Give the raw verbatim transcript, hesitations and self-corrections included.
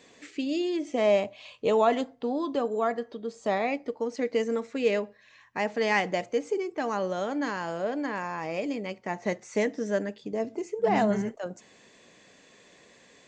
Fiz, eh, eu olho tudo, eu guardo tudo certo, com certeza não fui eu. Aí eu falei: "Ah, deve ter sido então a Lana, a Ana, a Ellen, né, que tá há setecentos anos aqui, deve ter sido elas Uhum. então".